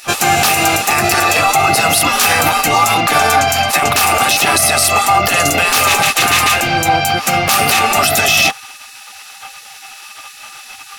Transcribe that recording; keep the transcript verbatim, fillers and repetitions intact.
Людям своего много, тем, кто на счастье смотрит без, потому что